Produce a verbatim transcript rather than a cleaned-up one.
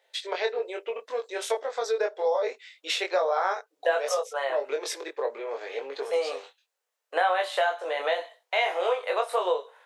sistema redondinho, tudo prontinho, só para fazer o deploy e chegar lá, dá problema. problema em cima de problema, velho. É muito ruim. Sim. Não, é chato mesmo. É, é ruim, igual você falou,